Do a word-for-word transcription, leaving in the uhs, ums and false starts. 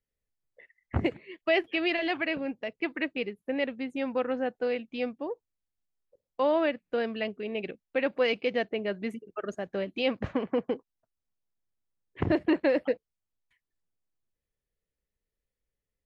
Pues que mira la pregunta, ¿qué prefieres? ¿Tener visión borrosa todo el tiempo o ver todo en blanco y negro? Pero puede que ya tengas visión borrosa todo el tiempo.